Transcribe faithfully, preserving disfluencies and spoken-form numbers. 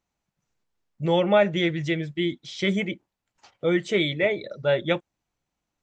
normal diyebileceğimiz bir şehir ölçeğiyle ya da yap